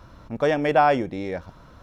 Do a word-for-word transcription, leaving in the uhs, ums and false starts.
มันก็ยังไม่ได้อยู่ดีครับ